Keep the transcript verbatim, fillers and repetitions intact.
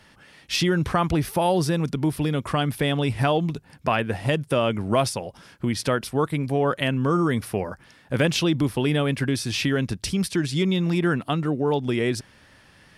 Sheeran promptly falls in with the Bufalino crime family, helmed by the head thug Russell, who he starts working for and murdering for. Eventually, Bufalino introduces Sheeran to Teamsters union leader and underworld liaison